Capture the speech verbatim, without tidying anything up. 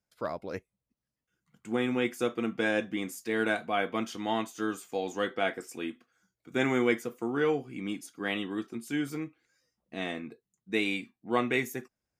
Probably. Dwayne wakes up in a bed, being stared at by a bunch of monsters, falls right back asleep. But then when he wakes up for real, he meets Granny, Ruth, and Susan, and they run basically